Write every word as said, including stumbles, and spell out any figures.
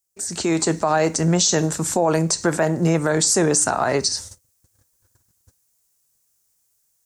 executed by admission for failing to prevent Nero's suicide.